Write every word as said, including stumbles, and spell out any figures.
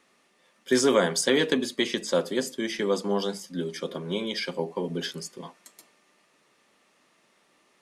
Призываем Совет обеспечить соответствующие возможности для учета мнений широкого большинства.